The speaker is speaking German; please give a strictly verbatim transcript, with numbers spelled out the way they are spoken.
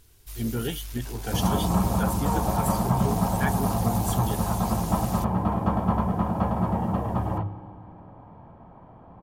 Im Bericht wird unterstrichen, dass diese Passunion sehr gut funktioniert hat.